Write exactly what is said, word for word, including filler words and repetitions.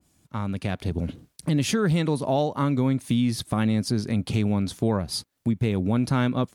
on the cap table. And Assure handles all ongoing fees, finances, and K ones for us. We pay a one-time upfront